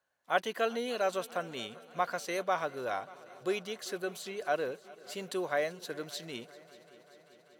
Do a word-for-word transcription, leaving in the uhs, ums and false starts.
आथिखालनि राजस्थाननि माखासे बाहागोआ वैदिक सोदोमस्रि आरो सिन्धु हायेन सोदोमस्रिनि